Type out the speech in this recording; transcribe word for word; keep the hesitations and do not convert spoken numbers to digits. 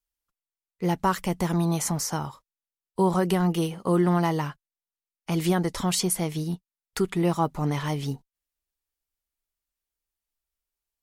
La Parque a terminé son sort. Au reguingué, au long lala. Elle vient de trancher sa vie, toute l'Europe en est ravie.